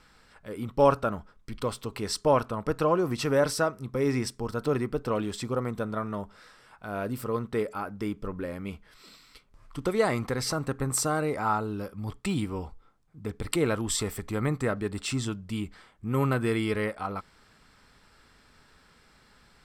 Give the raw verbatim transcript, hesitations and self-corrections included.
eh, importano piuttosto che esportano petrolio. Viceversa, i paesi esportatori di petrolio sicuramente andranno eh, di fronte a dei problemi. Tuttavia è interessante pensare al motivo del perché la Russia effettivamente abbia deciso di non aderire alla